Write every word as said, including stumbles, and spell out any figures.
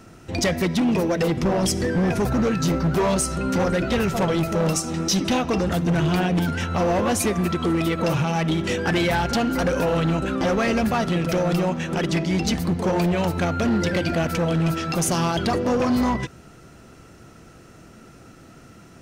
Jaka jungo waday pos mi fokudol jinku boss for the girl for a force chika ko don aduna hani awawa sekniti ko weli ko hadi ada yatan ada onyo ada wayla batil tonyo ada jogi jikku konyo ka bandi kadi ka tonyo ko sahata ko wonno